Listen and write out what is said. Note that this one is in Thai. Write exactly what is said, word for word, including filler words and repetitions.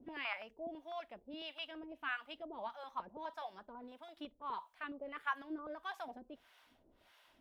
ไงอะไอ้กุ้งพูดกับพี่พี่ก็ไม่ฟังพี่ก็บอกว่าเออขอโทษส่งมาตอนนี้เพิ่งคิดออกทำกันนะครับน้องๆแล้วก็ส่งสติ๊ก